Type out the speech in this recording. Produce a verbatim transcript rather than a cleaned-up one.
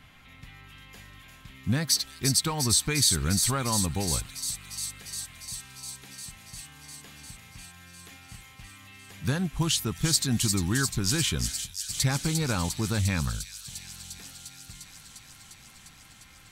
Next, install the spacer and thread on the bullet. Then push the piston to the rear position, tapping it out with a hammer.